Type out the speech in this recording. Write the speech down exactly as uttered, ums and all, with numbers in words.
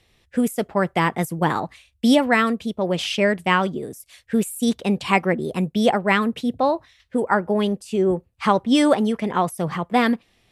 who support that as well. Be around people with shared values who seek integrity, and be around people who are going to help you, and you can also help them.